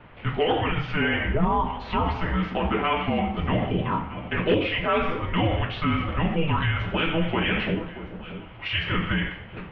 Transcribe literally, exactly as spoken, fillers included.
The Gorgon is saying we're servicing this on behalf of the note holder, and all she has is the note which says the note holder is Landhome Financial. She's gonna think